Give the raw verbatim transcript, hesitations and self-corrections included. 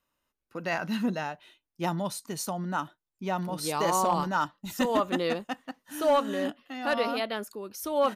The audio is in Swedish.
på det, det är väl där, jag måste somna. Jag måste ja, somna. Sov nu. Sov nu. Ja. Hör du Hedenskog, sov